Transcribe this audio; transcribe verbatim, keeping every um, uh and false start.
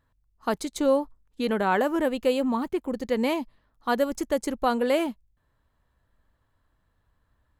அச்சச்சோ, என்னோட அளவு ரவிக்கைய மாத்தி குடுத்துட்டனே, அத வச்சு தச்சிருப்பாங்களே.